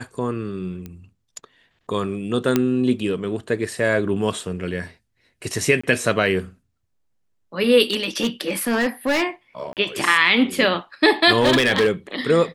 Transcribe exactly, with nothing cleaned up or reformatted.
con, con no tan líquido. Me gusta que sea grumoso en realidad. Que se sienta el zapallo. Oye, ¿y le eché queso después? ¡Qué Oh, sí. chancho! No, mira, pero, pero